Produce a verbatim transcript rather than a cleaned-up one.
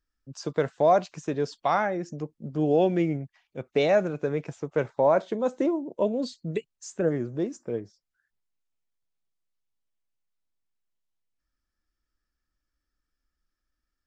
super forte, que seria os pais, do, do homem pedra também, que é super forte, mas tem alguns bem estranhos, bem estranhos.